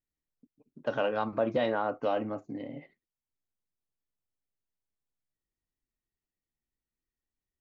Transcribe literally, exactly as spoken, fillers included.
だから頑張りたいなとはありますね。